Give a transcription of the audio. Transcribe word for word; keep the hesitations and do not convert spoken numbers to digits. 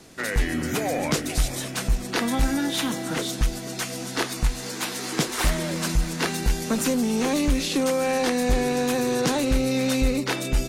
Until me I wish you well,